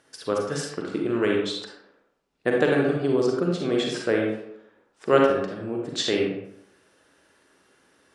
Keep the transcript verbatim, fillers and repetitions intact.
This was desperately enraged, and telling him he was a contumacious slave, threatened him with the chain.